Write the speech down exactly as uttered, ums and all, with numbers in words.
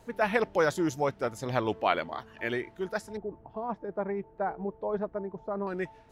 mitään helppoja syysvoittoja tässä lähden lupailemaan. Eli kyllä tässä niin kuin haasteita riittää, mutta toisaalta niin kuin sanoin, niin